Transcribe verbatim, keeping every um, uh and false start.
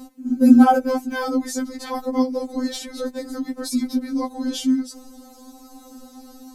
But not enough now that we simply talk about local issues or things that we perceive to be local issues.